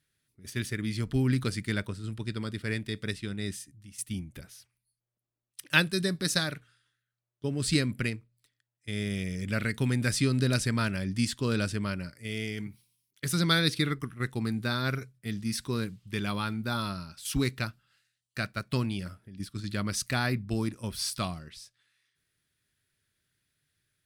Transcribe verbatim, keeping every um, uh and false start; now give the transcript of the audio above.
es el servicio público, así que la cosa es un poquito más diferente, hay presiones distintas. Antes de empezar, como siempre, eh, la recomendación de la semana, el disco de la semana. Eh, esta semana les quiero rec- recomendar el disco de, de la banda sueca Katatonia. El disco se llama Sky Void of Stars.